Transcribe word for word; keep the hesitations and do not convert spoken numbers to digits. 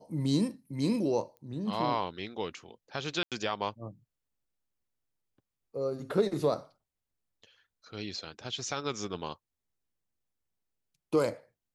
民民国民初。哦，民国初，他是政治家吗？嗯，呃，可以算。可以算。他是三个字的吗？对。